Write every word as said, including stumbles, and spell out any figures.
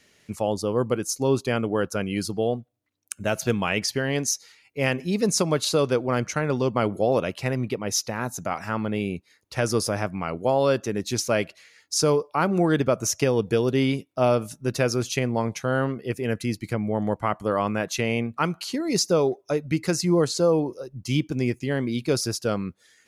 and falls over, but it slows down to where it's unusable. That's been my experience. And even so much so that when I'm trying to load my wallet, I can't even get my stats about how many Tezos I have in my wallet. And it's just like, so I'm worried about the scalability of the Tezos chain long-term if N F Ts become more and more popular on that chain. I'm curious though, because you are so deep in the Ethereum ecosystem,